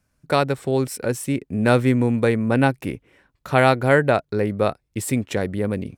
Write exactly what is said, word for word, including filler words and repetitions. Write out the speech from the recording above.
ꯀꯥꯗꯥ falls ꯑꯁꯤ ꯅꯚꯤ ꯃꯨꯝꯕꯥꯏ ꯃꯅꯥꯛꯀꯤ ꯈꯥꯔꯘꯔꯗ ꯂꯩꯕ ꯏꯁꯤꯡꯆꯥꯏꯕꯤ ꯑꯃꯅꯤ꯫